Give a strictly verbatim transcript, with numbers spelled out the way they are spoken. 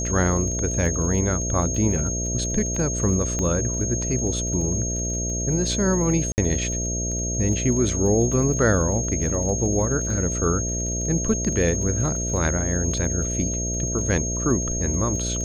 drowned Pythagorina Paudina was picked up from the flood with a tablespoon, and the ceremony finished. Then she was rolled on the barrel to get all the water out of her and put to bed with hot flat irons at her feet to prevent croup and mumps.